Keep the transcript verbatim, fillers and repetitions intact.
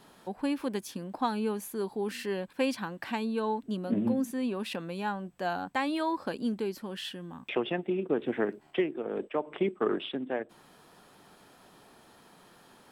恢复的情况又似乎是非常堪忧，你们公司有什么样的担忧和应对措施吗？首先第一个就是这个 JobKeeper 现在